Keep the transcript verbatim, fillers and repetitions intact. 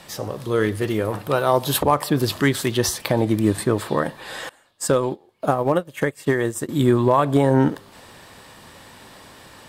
somewhat blurry video, but I'll just walk through this briefly just to kind of give you a feel for it. So uh, one of the tricks here is that you log in